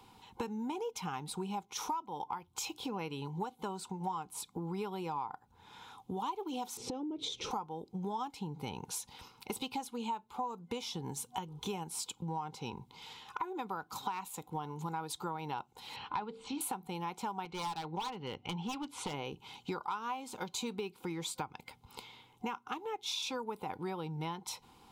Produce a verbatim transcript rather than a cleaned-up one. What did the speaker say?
But many times we have trouble articulating what those wants really are. Why do we have so much trouble wanting things? It's because we have prohibitions against wanting. I remember a classic one when I was growing up. I would see something and I'd tell my dad I wanted it, and he would say, "Your eyes are too big for your stomach." Now, I'm not sure what that really meant,